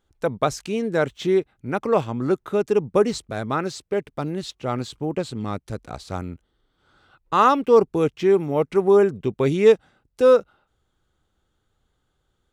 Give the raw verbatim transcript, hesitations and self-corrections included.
تہٕ بسکیٖن در چھِ نقل و حملہٕ خٲطرٕ بٔڑس پیمانس پٮ۪ٹھ پننس ٹرانسپورٹس ماتحت آسان، عام طور پٲٹھۍ چھِ موٹر وٲلۍ دُپہیہٕ تہٕ